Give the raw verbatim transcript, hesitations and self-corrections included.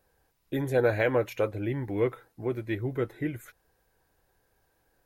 In seiner Heimatstadt Limburg wurde die Hubert-Hilf-Stelle